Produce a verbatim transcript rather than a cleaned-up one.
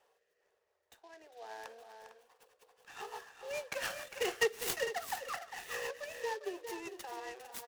twenty-one. We got it. We got the two times.